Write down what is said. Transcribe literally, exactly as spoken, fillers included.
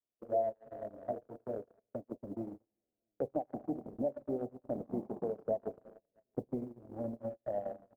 that and how to prepare think we can be, if not competitive next year, kind of be prepared to compete and win uh,